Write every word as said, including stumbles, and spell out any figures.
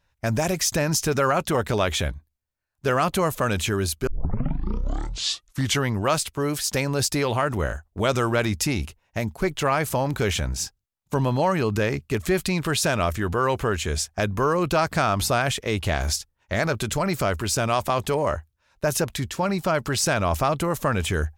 And that extends to their outdoor collection. Their outdoor furniture is built featuring rust-proof stainless steel hardware, weather-ready teak, and quick-dry foam cushions. For Memorial Day, get fifteen percent off your Burrow purchase at burrow.com slash ACAST and up to twenty-five percent off outdoor. That's up to twenty-five percent off outdoor furniture